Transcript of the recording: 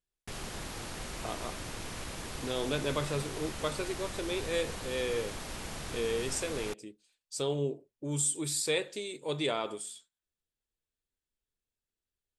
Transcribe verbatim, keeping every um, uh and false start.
Ah, ah, não, não é, não é Bastardos. O Bastardos Inglórios também é, é, é excelente. São os, os Sete Odiados.